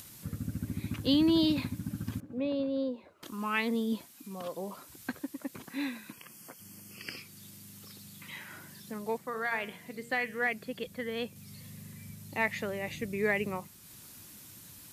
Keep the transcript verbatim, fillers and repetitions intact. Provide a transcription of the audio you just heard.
Eeny, meeny, miny, mo. Gonna go for a ride. I decided to ride Ticket today. Actually, I should be riding off